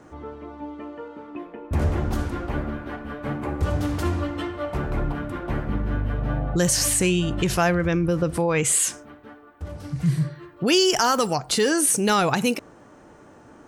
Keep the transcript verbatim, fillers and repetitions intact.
Let's see if I remember the voice. We are the Watchers. No, I think